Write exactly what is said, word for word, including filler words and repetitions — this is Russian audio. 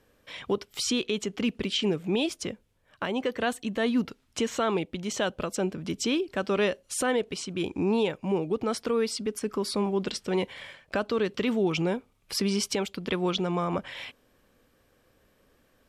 Вот все эти три причины вместе, они как раз и дают те самые пятьдесят процентов детей, которые сами по себе не могут настроить себе цикл самовыдрствования, которые тревожны в связи с тем, что тревожна мама.